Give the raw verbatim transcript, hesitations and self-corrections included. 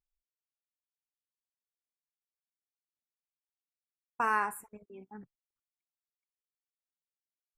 Passa, menina.